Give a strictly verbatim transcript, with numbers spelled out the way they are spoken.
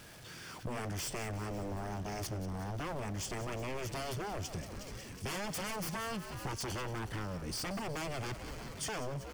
We understand why Memorial Day is Memorial Day. We understand why New Year's Day is New Year's Day. Valentine's Day, that's a Hallmark holiday. Somebody made it up too.